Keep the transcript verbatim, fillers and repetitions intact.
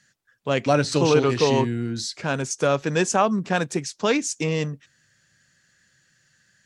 like a lot of social issues kind of stuff. And this album kind of takes place in